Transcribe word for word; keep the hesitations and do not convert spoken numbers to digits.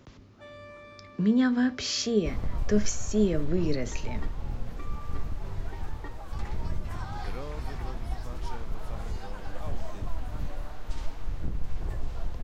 У меня вообще то все выросли.